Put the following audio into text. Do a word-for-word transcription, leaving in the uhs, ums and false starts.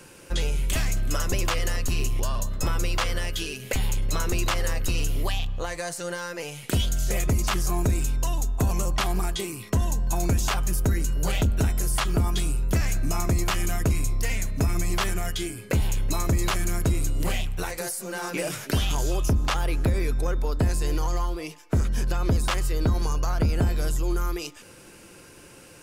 Mami ven aquí, mami ven aquí, mami ven aquí, like a tsunami. Bad bitches on me, all up on my D, on a shopping spree, wet like a tsunami. Mami ven aquí, mami ven aquí, mami ven aquí, wet like a tsunami. Yeah. I want your body, girl, your cuerpo dancing all on me. Diamonds dancing on my body like a tsunami.